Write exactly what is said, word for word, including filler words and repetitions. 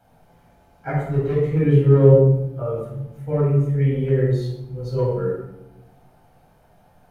After the dictator's rule of forty-three years was over,